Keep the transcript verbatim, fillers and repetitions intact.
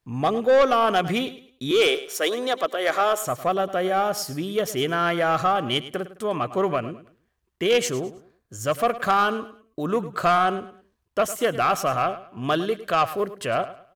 मंगोलानभि ये सैन्यपतयः सफलतया स्वीयसेनायाः नेतृत्वमकुर्वन् तेषु जफर खान, उलुघ खान, तस्य दासः मल्लिक काफूर् च